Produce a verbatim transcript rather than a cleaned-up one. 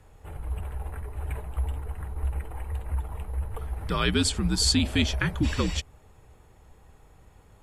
Divers from the Seafish Aquaculture